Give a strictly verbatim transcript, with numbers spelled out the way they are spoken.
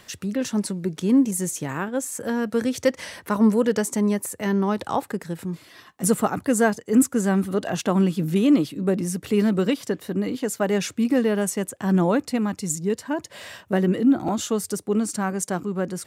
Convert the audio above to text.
Spiegel schon zu Beginn dieses Jahres äh, berichtet. Warum wurde das denn jetzt erneut aufgegriffen? Also vorab gesagt, insgesamt wird erstaunlich wenig über diese Pläne berichtet, finde ich. Es war der Spiegel, der das jetzt erneut thematisiert hat, weil im Innenausschuss des Bundestages darüber diskutiert